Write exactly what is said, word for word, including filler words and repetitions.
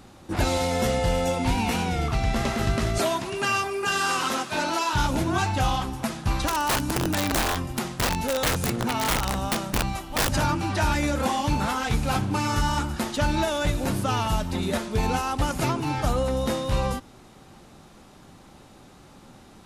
สมน้ำหน้ากะลาหัวเจาะฉันไม่เหมาะเธอสิท่าช้ำใจร้องไห้กลับมาฉันเลยอุตส่าห์เจียดเวลามาซ้ำเติม